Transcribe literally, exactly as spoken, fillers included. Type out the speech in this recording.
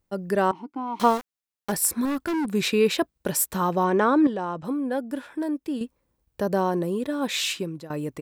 ग्राहकाः अस्माकं विशेषप्रस्तावानां लाभं न गृह्णन्ति तदा नैराश्यं जायते।